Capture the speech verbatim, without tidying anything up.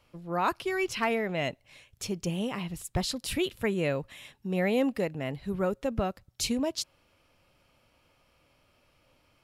Rock your retirement. Today I have a special treat for you. Miriam Goodman, who wrote the book Too Much